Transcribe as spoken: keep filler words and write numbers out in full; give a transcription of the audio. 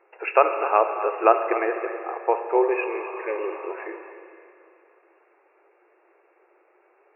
verstanden haben, das Land gemäß dem apostolischen Credo zu führen.